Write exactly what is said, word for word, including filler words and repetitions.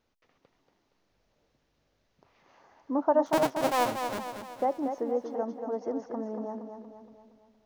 Мы хорошо расстаемся в пятницу вечером в грузинском вине.